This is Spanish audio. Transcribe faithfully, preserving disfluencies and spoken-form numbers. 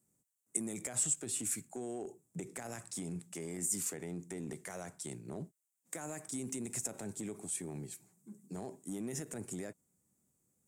en el caso específico de cada quien, que es diferente el de cada quien, ¿no? Cada quien tiene que estar tranquilo consigo mismo, ¿no? Y en esa tranquilidad